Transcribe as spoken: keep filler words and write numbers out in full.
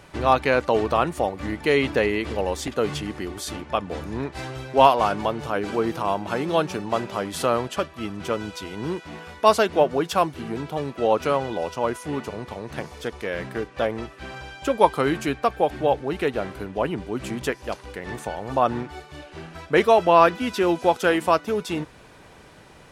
亞嘅導彈防禦基地，俄羅斯對此表示不滿。烏克蘭問題會談喺安全問題上出現進展。巴西國會參議院通過將羅塞夫總統停職嘅決定。中國拒絕德國國會嘅人權委員會主席入境訪問。美國話依照國際法挑戰